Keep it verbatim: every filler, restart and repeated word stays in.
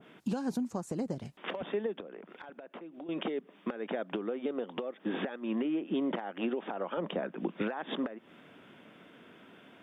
یا از اون فاصله داره؟ فاصله داره. البته گوین که ملکه عبدالله یه مقدار زمینه این تغییر رو فراهم کرده بود. رسم بر